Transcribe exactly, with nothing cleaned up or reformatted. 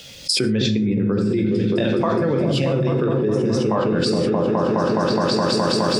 Eastern Michigan University, and a partner with Canada for Business Partners.